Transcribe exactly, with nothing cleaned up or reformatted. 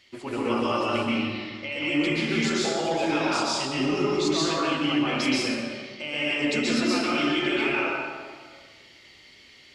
for the love of me. And we introduced us all to the house, and then Lou started reading my basement. And it took us about a year to get out.